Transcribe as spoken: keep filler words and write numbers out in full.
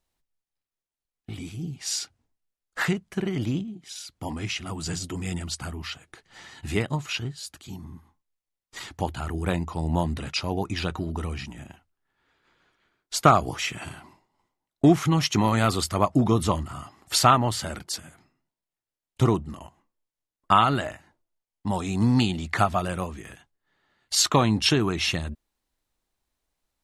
Lis, chytry lis, pomyślał ze zdumieniem staruszek. Wie o wszystkim. Potarł ręką mądre czoło i rzekł groźnie. Stało się. Ufność moja została ugodzona w samo serce. Trudno. Ale, moi mili kawalerowie, skończyły się